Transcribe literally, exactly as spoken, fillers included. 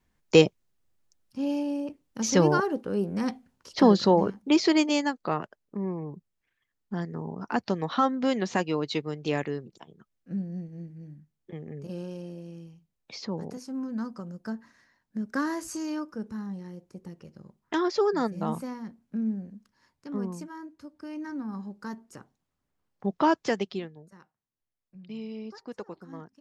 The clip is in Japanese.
て、へえ、あ、それがそう、あるといいね。機そうそう。械がね。で、それでなんか、うん、あの、あとの半分の作業を自分でやるみたいな。うんうんうんうん。うんうん。で、そ私もなんかむか、昔よくパン焼いてたけど、う。ああ、そうなん全だ。然、うん。でも一うん。番得意なのはホカッチャ。ホカッチャできるの？ホカッチャ。うん。ホえー、作ったカッチャはかん、結ことない。